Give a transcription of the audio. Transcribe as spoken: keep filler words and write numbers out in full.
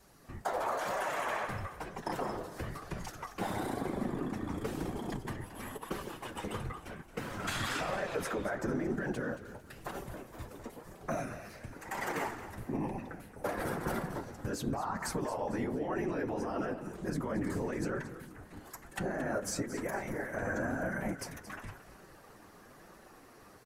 Alright, let's go back to the main printer. This box with all the warning labels on it is going to be the laser. Uh, let's see what we got here. Alright.